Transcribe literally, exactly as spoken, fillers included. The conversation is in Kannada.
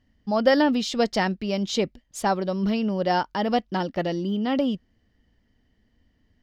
ಮೊದಲ ವಿಶ್ವ ಚಾಂಪಿಯನ್‌ಷಿಪ್ ಸಾವಿರದ ಒಂಬೈನೂರ ಅರವತ್ತ್ನಾಲ್ಕರಲ್ಲಿ ನಡೆಯಿತು.